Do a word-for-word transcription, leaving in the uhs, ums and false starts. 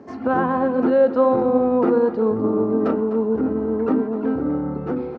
J'espère de ton retour.